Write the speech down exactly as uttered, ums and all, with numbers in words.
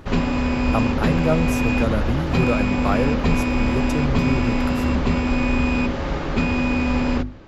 Am Eingang zur Galerie wurde ein Beil aus poliertem Diorit gefunden.